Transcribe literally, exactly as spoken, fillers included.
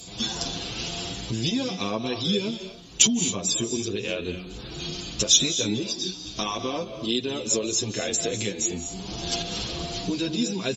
Wir aber hier tun was für unsere Erde. Das steht dann nicht, aber jeder soll es im Geiste ergänzen. Unter diesem als